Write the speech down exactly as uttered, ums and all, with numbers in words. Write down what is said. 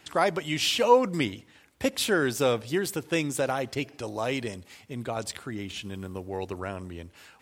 described, but you showed me pictures of here's the things that I take delight in, in God's creation and in the world around me. And